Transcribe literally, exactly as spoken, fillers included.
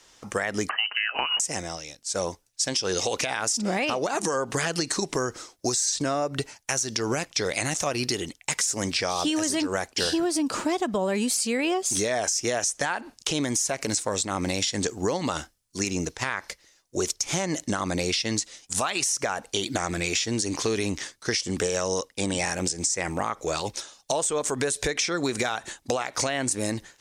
Bradley Cooper, Sam Elliott. So essentially the whole cast. Right. However, Bradley Cooper was snubbed as a director, and I thought he did an excellent job he as was a director. In- he was incredible. Are you serious? Yes, yes. That came in second as far as nominations. Roma leading the pack with ten nominations. Vice got eight nominations, including Christian Bale, Amy Adams, and Sam Rockwell. Also up for Best Picture, we've got BlacKkKlansman.